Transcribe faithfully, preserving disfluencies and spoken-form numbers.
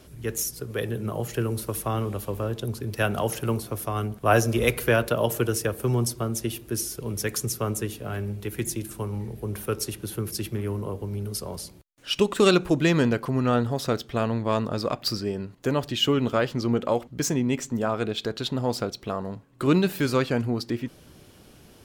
jetzt beendeten Aufstellungsverfahren oder verwaltungsinternen Aufstellungsverfahren weisen die Eckwerte auch für das Jahr fünfundzwanzig bis und sechsundzwanzig ein Defizit von rund vierzig bis fünfzig Millionen Euro minus aus. Strukturelle Probleme in der kommunalen Haushaltsplanung waren also abzusehen. Dennoch die Schulden reichen somit auch bis in die nächsten Jahre der städtischen Haushaltsplanung. Gründe für solch ein hohes Defizit?